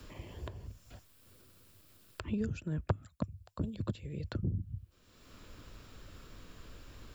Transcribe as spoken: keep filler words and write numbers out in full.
южный парк конъюнктивит